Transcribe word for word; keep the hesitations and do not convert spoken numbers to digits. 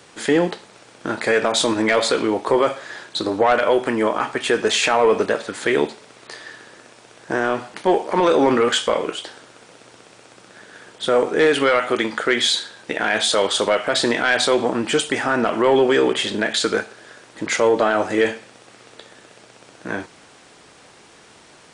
field. Okay, that's something else that we will cover. So the wider open your aperture, the shallower the depth of field. Uh, but I'm a little underexposed. So here's where I could increase the I S O. So by pressing the I S O button just behind that roller wheel, which is next to the control dial here. Uh,